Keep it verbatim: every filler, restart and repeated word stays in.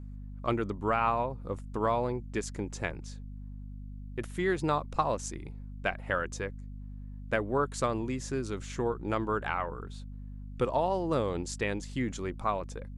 under the brow of thralling discontent. It fears not policy, that heretic, that works on leases of short-numbered hours, but all alone stands hugely politic.